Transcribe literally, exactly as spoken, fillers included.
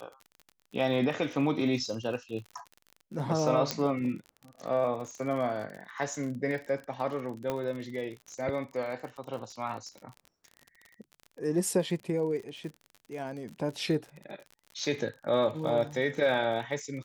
يعني داخل في مود اليسا مش عارف ليه. بس انا اه. اصلا اه بس انا ما حاسس ان الدنيا ابتدت تحرر والجو ده مش جاي، بس انا كنت اخر فتره بسمعها الصراحه. لسه شتوي شت يعني بتاعت الشتاء. شتاء اه اه. فابتديت احس ان